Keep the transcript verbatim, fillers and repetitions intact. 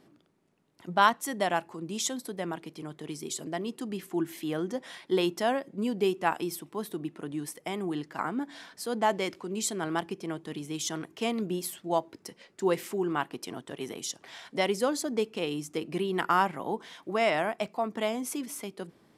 But there are conditions to the marketing authorization that need to be fulfilled later. New data is supposed to be produced and will come, so that the conditional marketing authorization can be swapped to a full marketing authorization. There is also the case, the green arrow, where a comprehensive set of